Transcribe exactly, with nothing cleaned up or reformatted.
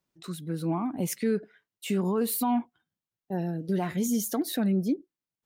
tous besoin. Est-ce que tu ressens euh, de la résistance sur LinkedIn?